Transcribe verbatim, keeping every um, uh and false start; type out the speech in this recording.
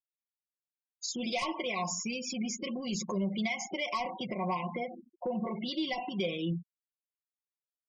Sugli altri assi si distribuiscono finestre architravate con profili lapidei.